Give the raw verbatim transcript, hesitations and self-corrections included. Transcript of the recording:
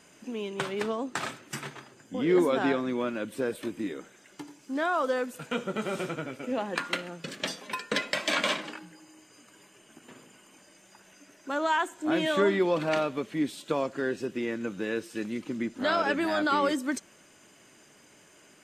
Me and you, Evil. What you are that? The only one obsessed with you. No, they're... God damn. My last meal... I'm sure you will have a few stalkers at the end of this, and you can be proud. No, everyone and happy. Always...